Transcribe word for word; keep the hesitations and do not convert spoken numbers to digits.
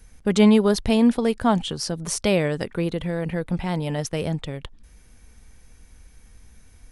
Virginia was painfully conscious of the stare that greeted her and her companion as they entered.